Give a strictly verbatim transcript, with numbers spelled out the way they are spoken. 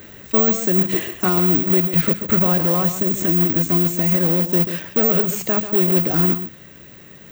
for us, and um, we'd provide a licence, and as long as they had all of the relevant stuff, we would um,